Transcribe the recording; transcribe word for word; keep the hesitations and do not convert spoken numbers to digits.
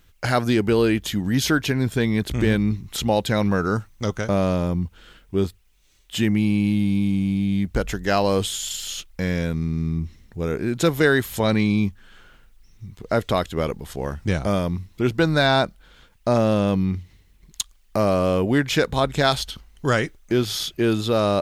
have the ability to research anything. It's mm-hmm. been Small Town Murder. Okay. Um, with Jimmy Petrogalos and whatever. It's a very funny. I've talked about it before. Yeah. Um, there's been that. Um, uh, Weird Shit Podcast. Right. Is is uh,